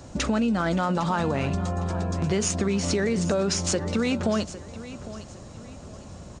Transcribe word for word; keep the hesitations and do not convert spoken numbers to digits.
twenty-nine on the highway. This three series boasts a three point